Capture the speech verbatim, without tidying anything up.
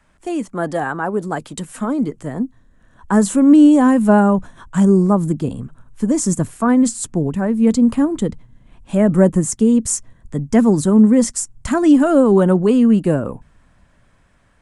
Faith, madame, I would like you to find it, then. As for me, I vow, I love the game, for this is the finest sport I have yet encountered. Hairbreadth escapes, the devil's own risks, tally-ho, and away we go.